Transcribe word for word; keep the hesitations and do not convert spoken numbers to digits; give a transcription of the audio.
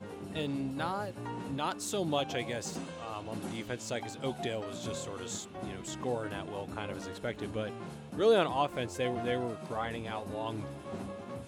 and not not so much, I guess, um, on the defense side, because Oakdale was just sort of, you know, scoring at will, kind of as expected. But really on offense, they were they were grinding out long